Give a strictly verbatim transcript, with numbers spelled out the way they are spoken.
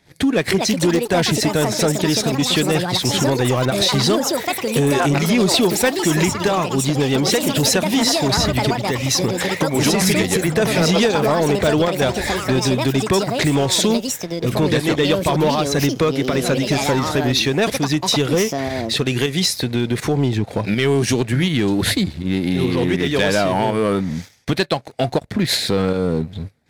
Toute la critique de l'État chez ces syndicalistes révolutionnaires, qui sont souvent d'ailleurs anarchisants, euh, est liée aussi au fait que l'État, au dix-neuvième siècle, est au service aussi du capitalisme. C'est l'État fusilleur, hein, on n'est pas loin de, la, de, de, de l'époque où Clémenceau, euh, condamné d'ailleurs par Maurras à l'époque et par les syndicalistes révolutionnaires, faisait tirer sur les grévistes de, de Fourmi, je crois. Mais aujourd'hui aussi. Il, aujourd'hui d'ailleurs aussi. Euh, peut-être en, encore plus. Euh,